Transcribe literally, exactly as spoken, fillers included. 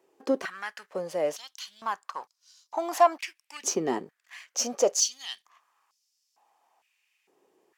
또 단마토 본사에서 단마토, 홍삼 특구 진한, 진짜 진한